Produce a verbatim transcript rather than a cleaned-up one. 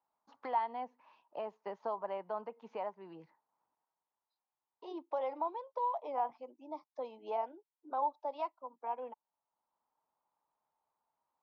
planes este, sobre dónde quisieras vivir? Y por el momento en Argentina estoy bien. Me gustaría comprar una